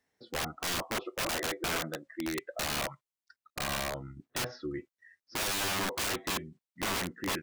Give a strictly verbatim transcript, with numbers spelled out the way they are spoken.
one. Uh, first of all, I, I go and then create a um, test suite. So I could go and create